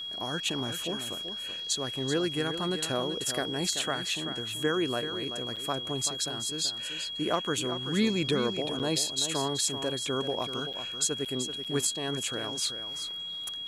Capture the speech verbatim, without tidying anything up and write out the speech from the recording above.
arch in my forefoot. So I can really get up on the toe. It's got nice traction. They're very lightweight. They're like five point six ounces. The uppers are really durable, a nice, strong, synthetic, durable upper, so they can withstand the trails.